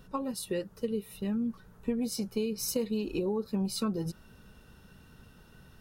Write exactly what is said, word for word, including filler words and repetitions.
Par la suite, téléfilms, publicités, séries et autres émissions de